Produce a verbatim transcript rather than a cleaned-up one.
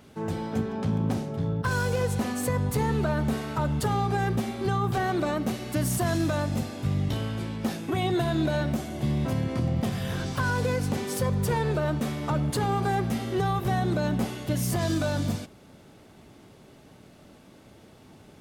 August, September, October, November, December. Remember. August, September, October, November, December.